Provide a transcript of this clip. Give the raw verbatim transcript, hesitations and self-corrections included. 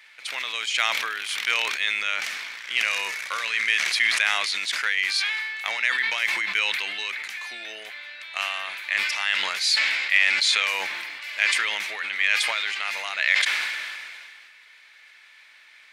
It's one of those choppers built in the, you know, early mid two thousands craze. I want every bike we build to look cool uh, and timeless, and so that's real important to me. That's why there's not a lot of extra.